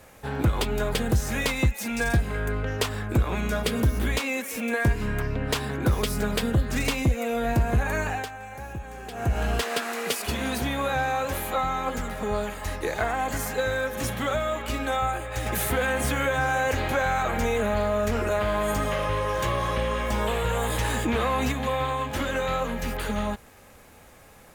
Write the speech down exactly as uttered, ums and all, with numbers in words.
No, I'm not gonna sleep tonight. No, I'm not gonna breathe tonight. No, it's not gonna be alright. Excuse me while I fall apart. Yeah, I deserve this broken heart. Your friends are right about me all along. No, you won't, but I'll be caught.